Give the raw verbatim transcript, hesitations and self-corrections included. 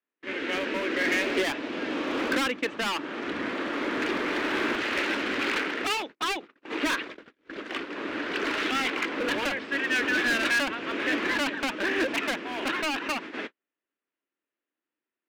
Yeah. Karate Kid style. Oh! Oh! God! Mike, while you're sitting there doing that, I'm, I'm, I'm